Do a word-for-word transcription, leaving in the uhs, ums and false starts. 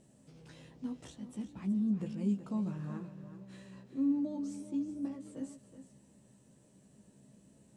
No přece, paní Drejková, musíme se